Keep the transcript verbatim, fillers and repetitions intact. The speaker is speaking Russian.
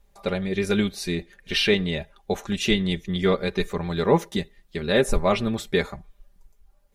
авторами резолюции решение о включении в нее этой формулировки является важным успехом.